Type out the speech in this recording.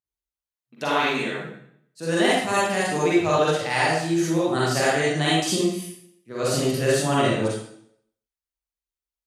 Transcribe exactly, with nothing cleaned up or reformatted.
dying here. So the next podcast will be published as usual on Saturday the nineteenth. If you're listening to this one, it was